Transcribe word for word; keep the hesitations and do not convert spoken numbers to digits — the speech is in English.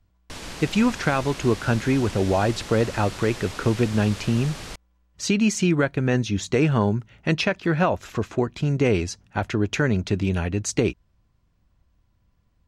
If you have traveled to a country with a widespread outbreak of COVID nineteen, C D C recommends you stay home and check your health for fourteen days after returning to the United States.